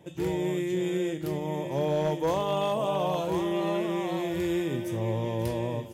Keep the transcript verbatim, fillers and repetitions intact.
دين أبائي